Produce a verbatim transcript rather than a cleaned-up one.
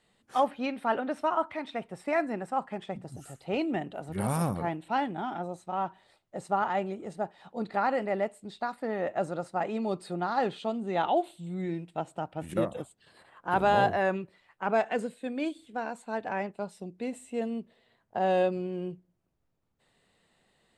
Auf jeden Fall. Und es war auch kein schlechtes Fernsehen, es war auch kein schlechtes Entertainment. Also das auf Ja, keinen Fall, ne? Also es war, es war eigentlich, es war, und gerade in der letzten Staffel, also das war emotional schon sehr aufwühlend, was da passiert ja, ist. Aber, genau. ähm, aber also für mich war es halt einfach so ein bisschen, ähm,